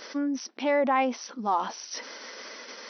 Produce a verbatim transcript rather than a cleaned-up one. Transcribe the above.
Paradise Lost.